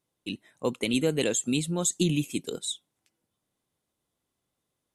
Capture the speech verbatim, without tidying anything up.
obtenido de los mismos ilícitos.